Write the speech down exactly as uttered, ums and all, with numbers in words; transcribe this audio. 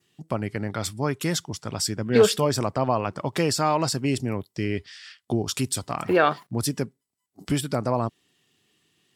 kumppani, kenen kanssa voi keskustella siitä myös Just. toisella tavalla, että okei, saa olla se viisi minuuttia, kun skitsotaan, mutta sitten pystytään tavallaan